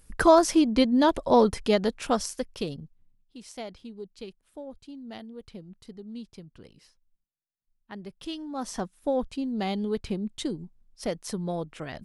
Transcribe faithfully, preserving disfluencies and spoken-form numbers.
Because he did not altogether trust the king, he said he would take fourteen men with him to the meeting place. And the king must have fourteen men with him too, said Sir Modred.